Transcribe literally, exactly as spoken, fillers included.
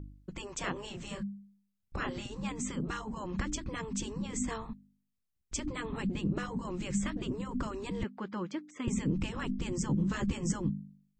Tình trạng nghỉ việc. Quản lý nhân sự bao gồm các chức năng chính như sau. Chức năng hoạch định bao gồm việc xác định nhu cầu nhân lực của tổ chức, xây dựng kế hoạch tuyển dụng và tuyển dụng,